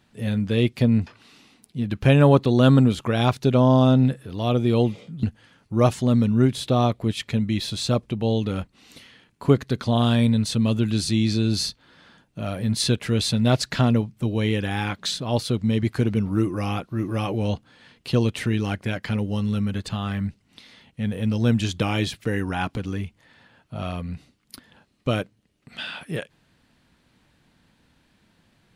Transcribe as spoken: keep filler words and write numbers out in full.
and they can, you know, depending on what the lemon was grafted on, a lot of the old rough lemon rootstock, which can be susceptible to quick decline and some other diseases uh, in citrus, and that's kind of the way it acts. Also, maybe could have been root rot. Root rot will kill a tree like that, kind of one limb at a time, and and the limb just dies very rapidly. Um, but yeah.